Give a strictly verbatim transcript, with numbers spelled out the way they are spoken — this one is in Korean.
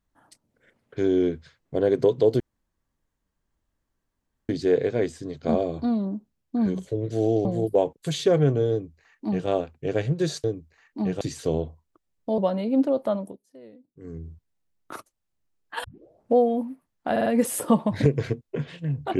그 만약에 너 너도 이제 애가 응, 있으니까 응, 그 응, 어, 공부 막 푸시하면은 응, 애가 애가 힘들 수는 응. 애가 있어. 어, 많이 힘들었다는 거지? 음. 어, 알겠어.